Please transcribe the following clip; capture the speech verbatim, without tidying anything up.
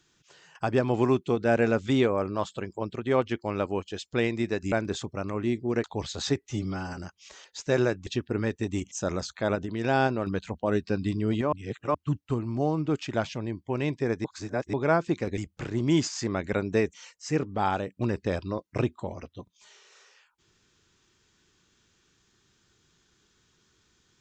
Abbiamo voluto dare l'avvio al nostro incontro di oggi con la voce splendida di grande soprano ligure scorsa settimana. Stella ci permette di alla Scala di Milano, al Metropolitan di New York, e tutto il mondo ci lascia un'imponente eredità discografica di primissima grandezza, serbare un eterno ricordo.